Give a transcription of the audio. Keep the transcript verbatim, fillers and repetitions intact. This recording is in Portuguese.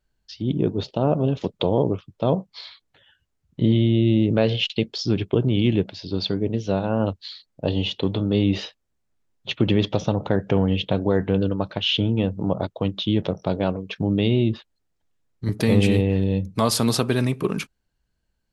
Sim, eu gostava, né? Fotógrafo e tal. E, mas a gente tem, precisou de planilha, precisou se organizar. A gente todo mês, tipo, de vez de passar no cartão, a gente tá guardando numa caixinha uma- a quantia para pagar no último mês. Entendi. É, Nossa, eu não saberia nem por onde.